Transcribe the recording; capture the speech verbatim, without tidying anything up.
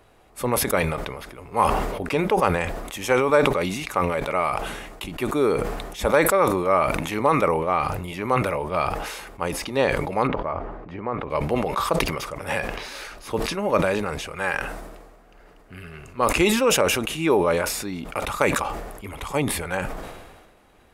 そんな世界になってますけど、まあ保険とかね駐車場代とか維持費考えたら結局車代価格がじゅうまんだろうがにじゅうまんだろうが毎月ねごまんとかじゅうまんとかボンボンかかってきますからね、そっちの方が大事なんでしょうね。うん、まあ軽自動車は初期費用が安いあ高いか今高いんですよね。